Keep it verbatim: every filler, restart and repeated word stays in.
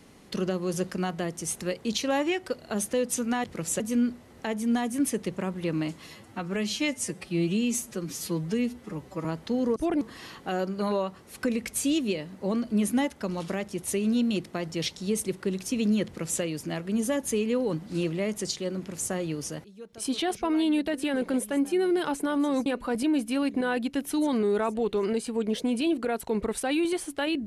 трудовое законодательство, и человек остается на один, один на один с этой проблемой, обращается к юристам, в суды, в прокуратуру, но в коллективе он не знает, к кому обратиться и не имеет поддержки, если в коллективе нет профсоюзной организации или он не является членом профсоюза. Сейчас, по мнению Татьяны Константиновны, основную необходимо сделать на агитационную работу. На сегодняшний день в городском профсоюзе состоит